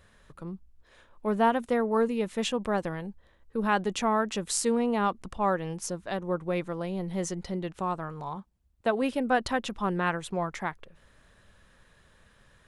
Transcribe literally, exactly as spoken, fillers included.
or that of their worthy official brethren, who had the charge of suing out the pardons of Edward Waverley and his intended father-in-law, that we can but touch upon matters more attractive.